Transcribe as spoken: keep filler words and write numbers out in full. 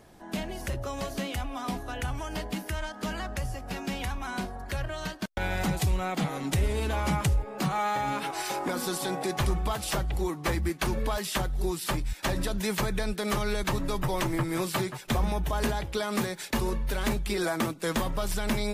Que ni sé cómo se llama, ojalá monetizara todas las veces que me llama. Carro de alta... Es una bandera. Me hace sentir Tupac Shakur, baby, Tupac Jacuzzi. Ella es diferente, no le gusto por mi music. Vamos pa' la clande, tú tranquila, no te va a pasar ningún